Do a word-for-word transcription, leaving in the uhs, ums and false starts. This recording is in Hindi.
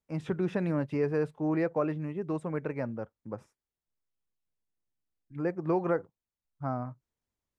इंस्टीट्यूशन नहीं होना चाहिए, ऐसे स्कूल या कॉलेज नहीं होना चाहिए, दो सौ मीटर के अंदर बस। लेकिन लोग रख हाँ